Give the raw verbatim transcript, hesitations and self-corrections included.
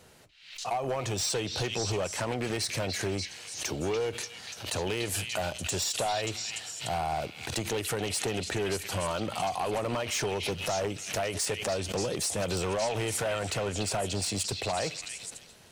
I want to see people who are coming to this country to work, to live, uh, to stay, uh, particularly for an extended period of time. I, I want to make sure that they, they accept those beliefs. Now, there's a role here for our intelligence agencies to play.